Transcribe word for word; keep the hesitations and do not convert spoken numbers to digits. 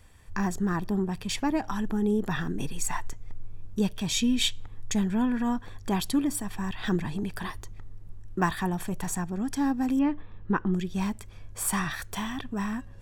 از مردم و کشور آلبانی به هم می‌ریزد. یک کشیش جنرال را در طول سفر همراهی می‌کند. برخلاف تصورات اولیه، مأموریت سخت‌تر و